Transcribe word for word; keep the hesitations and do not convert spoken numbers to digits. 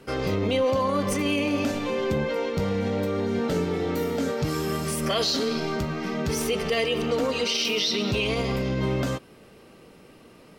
мелодии. Скажи всегда ревнующей жене: